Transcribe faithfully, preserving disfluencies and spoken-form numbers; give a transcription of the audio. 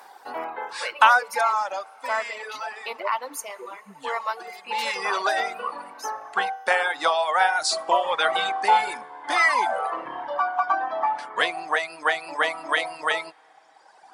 I've got a feeling, and Adam Sandler were among the featured performers. Prepare your ass for their e-beam. Beam! Ring, ring, ring, ring, ring, ring.